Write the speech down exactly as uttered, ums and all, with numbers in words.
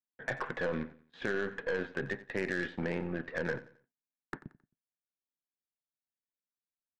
Equitum served as the dictator's main lieutenant.